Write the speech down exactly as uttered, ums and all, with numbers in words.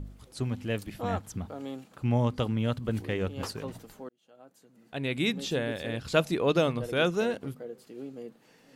תשומת לב בפני עצמה, כמו תרמיות בנקאיות מסוימות. אני אגיד שחשבתי עוד על הנושא הזה,